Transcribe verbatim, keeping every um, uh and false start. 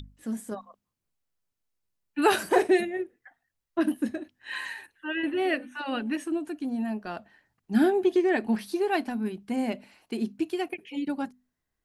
そうそう。そうです。それで、そう、で、その時になんか、何匹ぐらい、ごひきぐらい多分いて、で、いっぴきだけ毛色が